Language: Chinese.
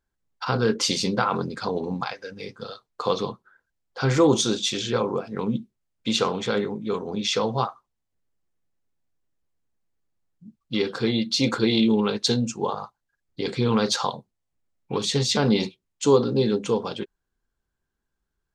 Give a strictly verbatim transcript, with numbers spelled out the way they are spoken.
它的体型大嘛，你看我们买的那个烤肉，它肉质其实要软，容易比小龙虾容又容易消化，也可以既可以用来蒸煮啊，也可以用来炒。我像像你做的那种做法就。